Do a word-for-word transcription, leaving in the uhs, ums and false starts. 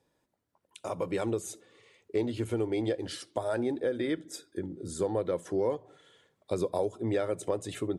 Aber wir haben das ähnliche Phänomen ja in Spanien erlebt, im Sommer davor, also auch im Jahre zwanzig fünfundzwanzig.